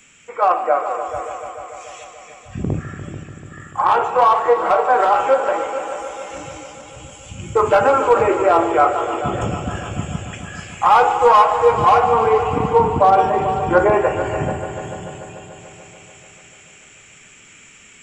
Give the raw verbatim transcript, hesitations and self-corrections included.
काम क्या करो? आज तो आपके घर में राशन नहीं, तो डनल को लेके आप क्या करें? आज तो आपके भाग मवेशी को पालने की जगह नहीं,